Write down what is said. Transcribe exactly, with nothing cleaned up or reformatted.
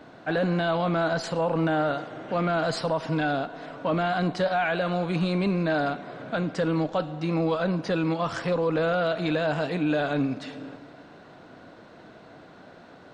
أعلنا وما أسررنا وما أسرفنا وما أنت أعلم به منا، أنت المقدم وأنت المؤخر، لا إله إلا أنت.